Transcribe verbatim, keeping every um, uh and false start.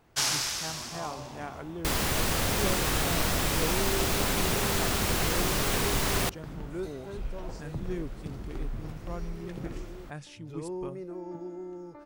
Handheld, yeah, a little. Gentle look and look into it in running limit as she whispered.